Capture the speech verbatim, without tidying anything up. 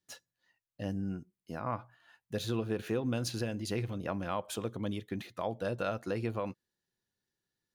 En ja, er zullen weer veel mensen zijn die zeggen van ja, maar ja, op zulke manier kun je het altijd uitleggen van